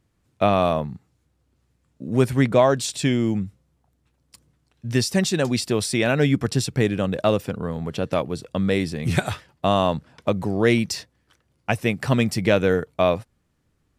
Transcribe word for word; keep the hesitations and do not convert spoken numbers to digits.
um, with regards to this tension that we still see, and I know you participated on the Elephant Room, which I thought was amazing. Yeah. Um, a great, I think, coming together of